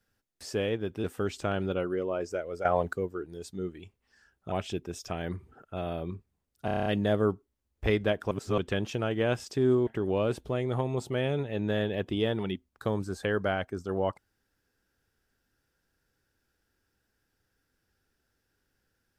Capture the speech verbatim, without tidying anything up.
say that the first time that I realized that was Alan Covert in this movie. I watched it this time. Um, I never paid that close of attention, I guess, to actor was playing the homeless man. And then at the end, when he combs his hair back as they're walking,